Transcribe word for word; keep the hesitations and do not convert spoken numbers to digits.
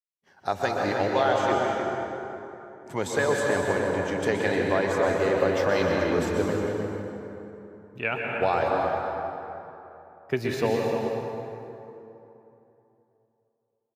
I think the only issue, from a sales standpoint, did you take any advice that I gave by Train? Did you listen to me? Yeah. Why? Because you sold.